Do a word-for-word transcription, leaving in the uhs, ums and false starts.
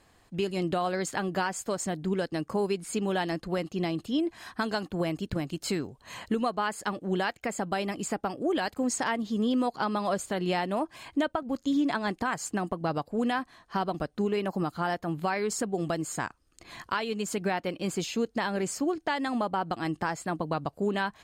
Billion dollars ang gastos na dulot ng COVID simula ng twenty nineteen hanggang twenty twenty-two. Lumabas ang ulat kasabay ng isa pang ulat kung saan hinimok ang mga Australiano na pagbutihin ang antas ng pagbabakuna habang patuloy na kumakalat ang virus sa buong bansa. Ayon din sa Grattan Institute na ang resulta ng mababang antas ng pagbabakuna